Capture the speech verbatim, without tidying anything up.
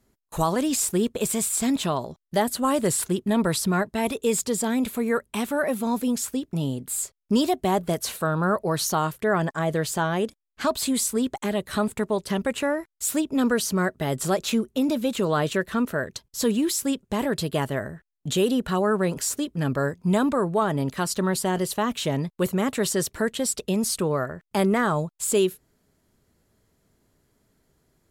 Quality sleep is essential. That's why the Sleep Number Smart Bed is designed for your ever-evolving sleep needs. Need a bed that's firmer or softer on either side? Helps you sleep at a comfortable temperature? Sleep Number Smart Beds let you individualize your comfort, so you sleep better together. J D Power ranks Sleep Number number one in customer satisfaction with mattresses purchased in-store. And now, save